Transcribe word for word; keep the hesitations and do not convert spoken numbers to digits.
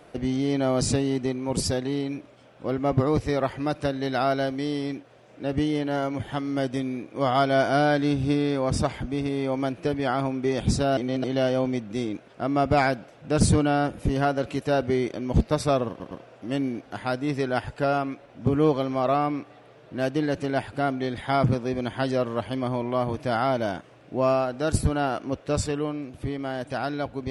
نبيين وسيد المرسلين والمبعوث رحمة للعالمين نبينا محمد وعلى آله وصحبه ومن تبعهم بإحسان إلى يوم الدين. أما بعد، درسنا في هذا الكتاب المختصر من أحاديث الأحكام بلوغ المرام من أدلة الأحكام للحافظ ابن حجر رحمه الله تعالى، ودرسنا متصل فيما يتعلق